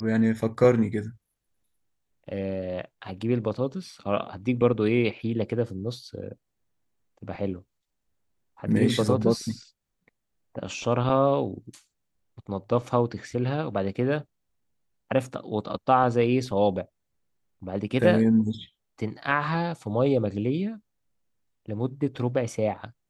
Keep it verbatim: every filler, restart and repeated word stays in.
يعني فكرني كده. آه هتجيب البطاطس، ه- هديك برضو ايه حيلة كده في النص، آه، تبقى حلوة. هتجيب ماشي ظبطني. البطاطس، تقشرها وتنضفها وتغسلها، وبعد كده عرفت وتقطعها زي ايه صوابع. وبعد كده تمام ماشي. تنقعها في مية مغلية لمدة ربع ساعة.